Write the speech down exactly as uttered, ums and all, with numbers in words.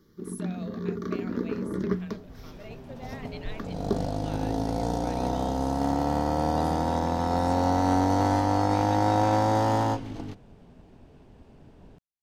So I found ways to kind of accommodate for that, and I didn't realize that everybody